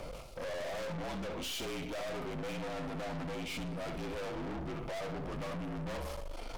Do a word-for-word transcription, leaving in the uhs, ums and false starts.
Uh, I am one that was saved out of a mainline denomination. I did have a little bit of Bible, but not even enough.